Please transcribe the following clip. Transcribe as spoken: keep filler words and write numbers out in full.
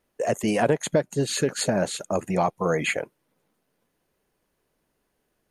at the unexpected success of the operation.